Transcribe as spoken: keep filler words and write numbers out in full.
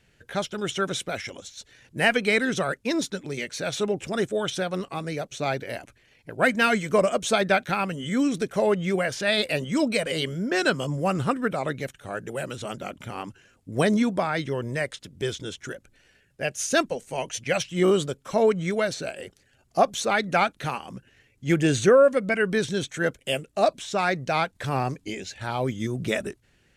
Customer service specialists. Navigators are instantly accessible twenty-four seven on the Upside app. And right now, you go to upside dot com and use the code U S A, and you'll get a minimum one hundred dollars gift card to amazon dot com when you buy your next business trip. That's simple, folks. Just use the code U S A, upside dot com. You deserve a better business trip, and upside dot com is how you get it.